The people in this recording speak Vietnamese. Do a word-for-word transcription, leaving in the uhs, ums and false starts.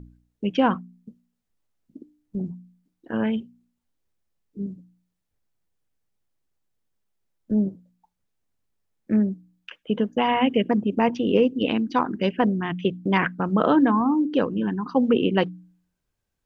Được chưa? Ừ. Đây. Ừ. Ừ. Ừ. Thì thực ra ấy, cái phần thịt ba chỉ ấy thì em chọn cái phần mà thịt nạc và mỡ nó kiểu như là nó không bị lệch